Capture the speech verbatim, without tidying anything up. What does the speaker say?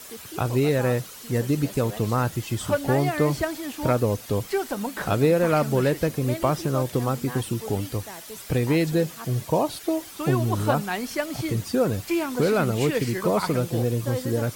avere gli addebiti automatici sul conto, tradotto, avere la bolletta che mi passa in automatico sul conto, prevede un costo o nulla? Attenzione, quella è una voce di costo da tenere in considerazione.